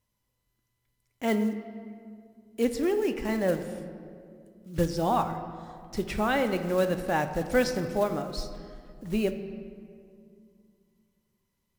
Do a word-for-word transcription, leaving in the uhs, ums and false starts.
And it's really kind of bizarre to try and ignore the fact that, first and foremost, the